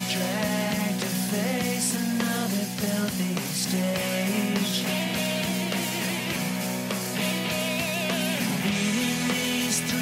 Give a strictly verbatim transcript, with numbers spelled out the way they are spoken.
Drag to face another filthy stage.